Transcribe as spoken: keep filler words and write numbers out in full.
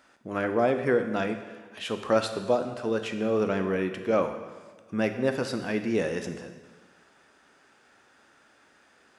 When I arrive here at night, I shall press the button to let you know that I am ready to go. A magnificent idea, isn't it?